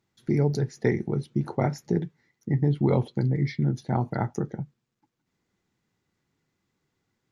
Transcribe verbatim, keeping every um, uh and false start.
Mansfield's estate was bequeathed in his will to the nation of South Africa.